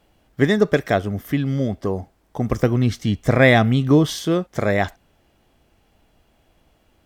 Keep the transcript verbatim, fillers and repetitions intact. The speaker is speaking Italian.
Vedendo per caso un film muto con protagonisti tre amigos, tre attori,